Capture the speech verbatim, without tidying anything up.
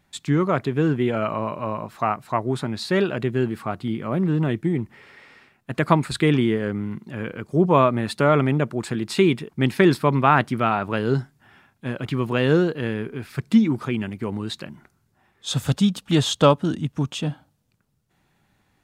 styrker, det ved vi og, og, og fra, fra russerne selv, og det ved vi fra de øjenvidner i byen, at der kom forskellige øh, øh, grupper med større eller mindre brutalitet, men fælles for dem var, at de var vrede. Øh, og de var vrede, øh, fordi ukrainerne gjorde modstand. Så fordi de bliver stoppet i Butsja,